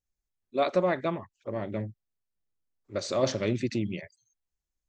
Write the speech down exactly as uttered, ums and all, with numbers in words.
لا، تبع الجامعه تبع الجامعه. بس اه شغالين في تيم يعني.